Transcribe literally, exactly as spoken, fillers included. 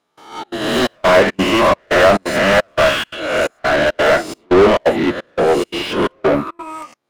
bei dieser Premiere eine Reaktion auf die Produktion